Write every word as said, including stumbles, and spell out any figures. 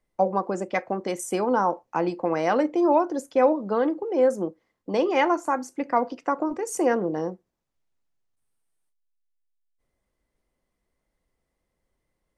alguma coisa que aconteceu na- ali com ela, e tem outras que é orgânico mesmo. Nem ela sabe explicar o que está acontecendo, né?